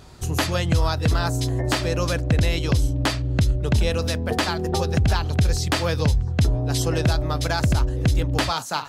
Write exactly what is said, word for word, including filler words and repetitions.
Es un sueño, además, espero verte en ellos. No quiero despertar después de estar los tres si puedo. La soledad me abraza, el tiempo pasa,